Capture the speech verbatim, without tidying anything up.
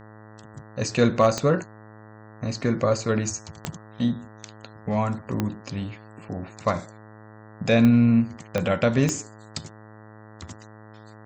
S Q L password. S Q L password is one two three four five. Then the database.